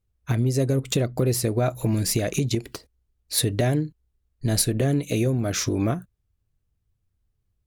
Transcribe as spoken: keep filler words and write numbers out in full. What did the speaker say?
Amaizi agarikukira kukoresibwa omu nsi ya Egypt, Sudan na Sudan ey'omu mashuuma